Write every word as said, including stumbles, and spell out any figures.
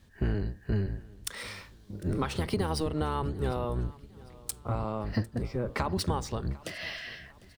Hmm, hmm. Máš nějaký názor na uh, uh, kávu s máslem?